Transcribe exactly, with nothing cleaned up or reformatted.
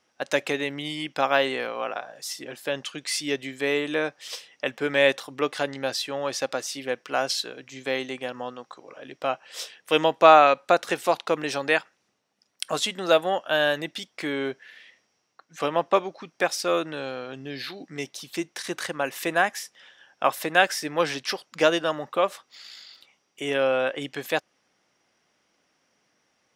Attack Academy, pareil, euh, voilà, si elle fait un truc, s'il y a du veil, elle peut mettre bloc réanimation et sa passive elle place euh, du veil également, donc voilà, elle n'est pas vraiment pas, pas très forte comme légendaire. Ensuite nous avons un épique que vraiment pas beaucoup de personnes euh, ne jouent, mais qui fait très très mal, Phénax. Alors Phénax, et moi je l'ai toujours gardé dans mon coffre, et, euh, et il peut faire